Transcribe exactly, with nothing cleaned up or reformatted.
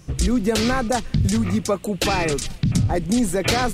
Людям надо, люди покупают. Одни заказы.